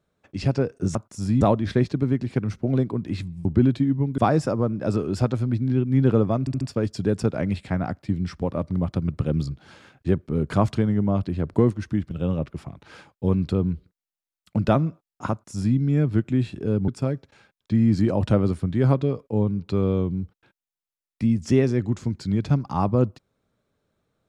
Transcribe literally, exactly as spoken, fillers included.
Ich hatte sau die schlechte Beweglichkeit im Sprunggelenk und ich Mobility-Übungen weiß, aber also es hatte für mich nie, nie eine Relevanz, weil ich zu der Zeit eigentlich keine aktiven Sportarten gemacht habe mit Bremsen. Ich habe äh, Krafttraining gemacht, ich habe Golf gespielt, ich bin Rennrad gefahren. Und, ähm, und dann hat sie mir wirklich äh, gezeigt, die sie auch teilweise von dir hatte und ähm, die sehr, sehr gut funktioniert haben, aber